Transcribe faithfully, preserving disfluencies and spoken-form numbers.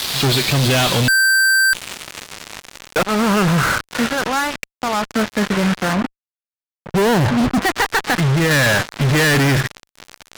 So as it comes out on... Uh, Is it like The Last of Us Visiting Film? Yeah. yeah, yeah it is.